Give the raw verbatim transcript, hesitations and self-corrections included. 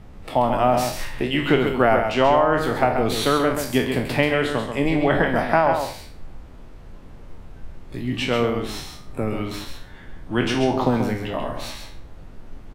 upon us that you could have grabbed jars or had those servants get containers from anywhere in the house, that you chose those ritual cleansing jars.